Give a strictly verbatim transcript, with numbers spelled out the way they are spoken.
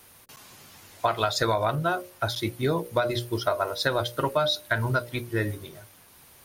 Per la seva banda, Escipió va disposar de les seves tropes en una triple línia.